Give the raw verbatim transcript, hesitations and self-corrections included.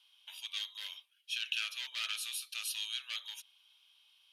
ناخودآگاه شرکت‌ها بر اساس تصاویر و گفت